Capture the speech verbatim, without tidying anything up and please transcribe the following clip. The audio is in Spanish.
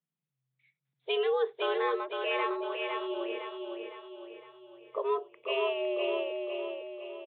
Sí me gustó, nada más que era muy, era muy, era muy, era muy, como que